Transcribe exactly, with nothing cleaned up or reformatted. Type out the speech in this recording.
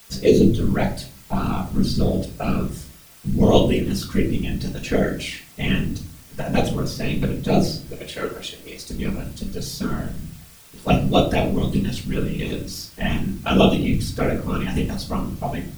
is a direct uh, result of worldliness creeping into the church, and that, that's worth saying. But it does, the mature Christian needs to be able to discern like what that worldliness really is. And I love that you started quoting, I think that's from probably